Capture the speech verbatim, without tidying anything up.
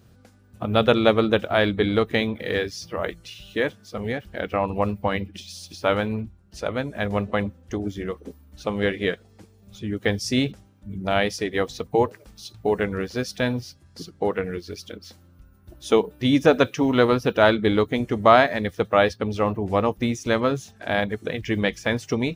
Another level that I'll be looking is right here, somewhere around one point seven seven and one point two zero, somewhere here. So you can see nice area of support, support and resistance, support and resistance. So these are the two levels that I'll be looking to buy, and if the price comes down to one of these levels and if the entry makes sense to me,